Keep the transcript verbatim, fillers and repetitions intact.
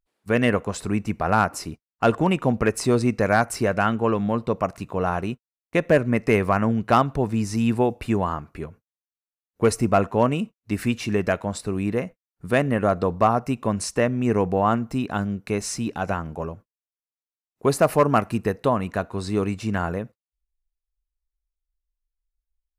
Vennero costruiti palazzi, alcuni con preziosi terrazzi ad angolo molto particolari che permettevano un campo visivo più ampio. Questi balconi, difficili da costruire, vennero addobbati con stemmi roboanti anch'essi ad angolo. Questa forma architettonica così originale